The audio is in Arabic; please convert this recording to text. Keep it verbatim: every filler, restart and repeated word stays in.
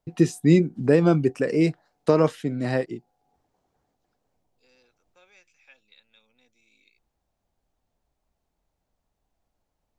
ست سنين دايما بتلاقيه طرف في النهائي. آه، طبيعة الحال لأنه نادي